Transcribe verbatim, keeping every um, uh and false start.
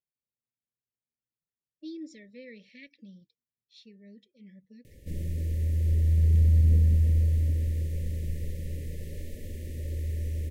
Themes are very hackneyed, she wrote in her book.